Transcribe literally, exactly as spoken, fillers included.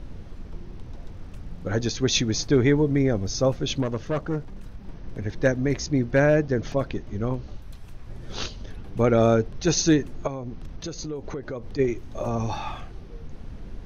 But I just wish she was still here with me. I'm a selfish motherfucker. And if that makes me bad, then fuck it, you know? But uh, just a, um, just a little quick update. Uh,